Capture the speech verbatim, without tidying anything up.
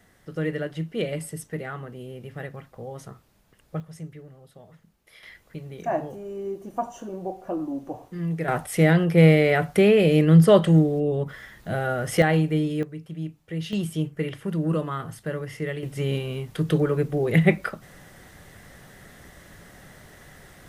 dotatori della G P S e speriamo di, di fare qualcosa. Qualcosa in più, non lo so. Quindi, Eh, boh. ti, ti faccio l'in bocca al lupo. Mm, grazie anche a te. E non so tu eh, se hai degli obiettivi precisi per il futuro, ma spero che si realizzi tutto quello che vuoi, ecco.